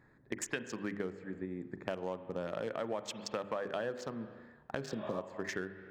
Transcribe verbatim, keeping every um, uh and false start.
extensively go through the, the catalog, but I, I watch some stuff. I, I have some I have some thoughts for sure.